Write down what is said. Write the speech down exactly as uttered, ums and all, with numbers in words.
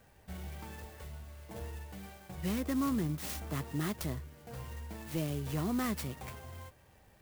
Where the moments that matter, where your magic